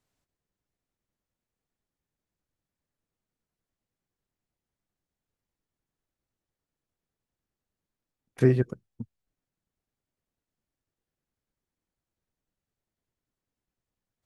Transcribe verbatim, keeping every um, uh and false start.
Sí, yo-